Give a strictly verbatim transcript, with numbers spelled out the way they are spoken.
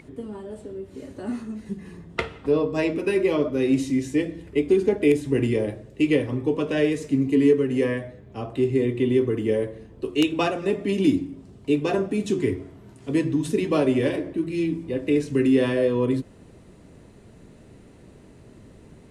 तुम्हारा शुरू किया था। तो भाई पता है क्या होता है इस चीज से, एक तो इसका टेस्ट बढ़िया है, ठीक है, हमको पता है ये स्किन के लिए बढ़िया है, आपके हेयर के लिए बढ़िया है। तो एक बार हमने पी ली, एक बार हम पी चुके, अब ये दूसरी बारी है क्योंकि यार टेस्ट बढ़िया है और इस